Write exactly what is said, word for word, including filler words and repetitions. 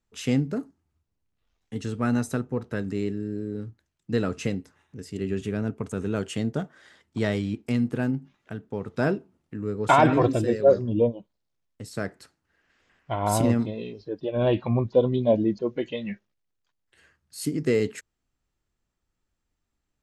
ochenta, ellos van hasta el portal del, de la ochenta. Es decir, ellos llegan al portal de la ochenta y ahí entran al portal, luego Ah, el salen y portal se de devuelven. Transmilenio. Exacto. Ah, Sin ok. em- O sea, tienen ahí como un terminalito pequeño. sí, de hecho.